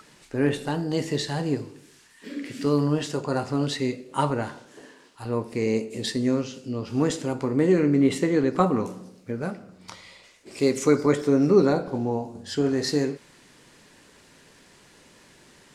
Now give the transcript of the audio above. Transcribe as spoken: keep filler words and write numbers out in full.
Pero es tan necesario que todo nuestro corazón se abra a lo que el Señor nos muestra por medio del ministerio de Pablo, ¿verdad? Que fue puesto en duda, como suele ser